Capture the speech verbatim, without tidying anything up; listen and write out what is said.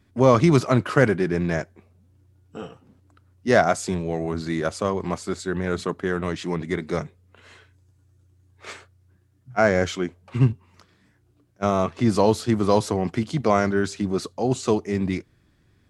Well, he was uncredited in that. Huh. Yeah, I seen World War Z. I saw it with my sister. It made her so paranoid she wanted to get a gun. Hi, Ashley. uh, he's also he was also on Peaky Blinders. He was also in the